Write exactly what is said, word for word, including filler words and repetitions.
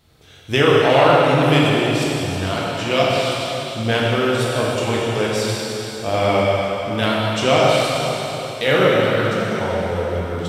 There are individuals, not just members of Joint List, uh, not just Arab Americans,